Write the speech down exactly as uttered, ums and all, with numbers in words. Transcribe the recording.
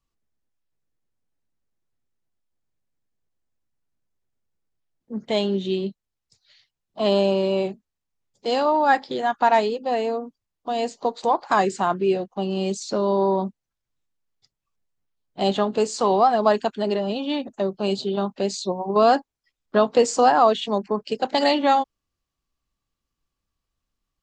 Entendi. É, eu aqui na Paraíba, eu conheço poucos locais, sabe? Eu conheço é, João Pessoa, né? Eu moro em Campina Grande, eu conheço João Pessoa. João Pessoa é ótimo, porque Campina Grande é um